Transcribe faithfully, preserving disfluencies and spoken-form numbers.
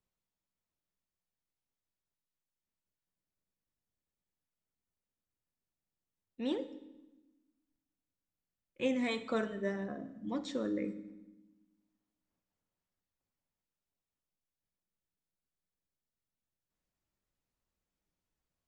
مين؟ ايه نهاية القرن ده؟ ماتش ولا ايه؟